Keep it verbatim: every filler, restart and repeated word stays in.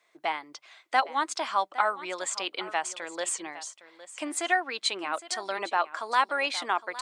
band that wants to help our real estate investor listeners. Consider reaching out to learn about collaboration opportunities